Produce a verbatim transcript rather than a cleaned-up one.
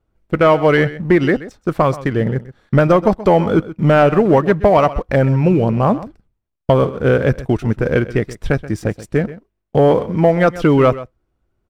För det har varit billigt, det fanns tillgängligt. Men det har gått om med råge bara på en månad. Ett kort som heter R T X trettio sextio. Och många tror att